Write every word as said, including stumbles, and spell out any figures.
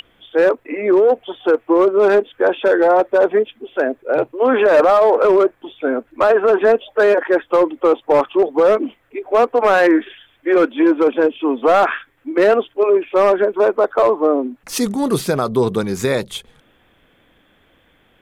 por cento, e outros setores a gente quer chegar até vinte por cento. É, no geral é oito por cento. Mas a gente tem a questão do transporte urbano, e quanto mais biodiesel a gente usar, menos poluição a gente vai estar causando. Segundo o senador Donizete,